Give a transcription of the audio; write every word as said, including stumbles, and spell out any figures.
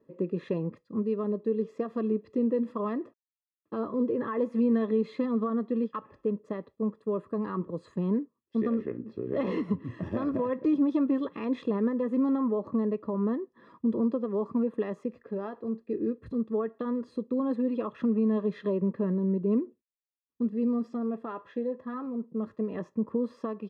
geschenkt. Und ich war natürlich sehr verliebt in den Freund äh, und in alles Wienerische und war natürlich ab dem Zeitpunkt Wolfgang Ambros-Fan. Und dann, schön zu hören. Dann wollte ich mich ein bisschen einschleimen, der ist immer nur am Wochenende kommen und unter der Woche habe ich fleißig gehört und geübt und wollte dann so tun, als würde ich auch schon wienerisch reden können mit ihm. Und wie wir uns dann mal verabschiedet haben und nach dem ersten Kuss sage